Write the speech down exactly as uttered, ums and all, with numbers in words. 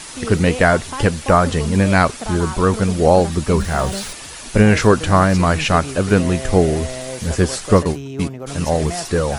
could make out, he kept dodging in and out through the broken wall of the goat house. But in a short time my shot evidently told, as his struggle ceased and all was still.